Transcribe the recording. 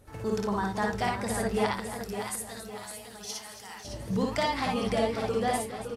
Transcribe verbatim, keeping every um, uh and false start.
untuk memantapkan kesediaan bukan hanya dari petugas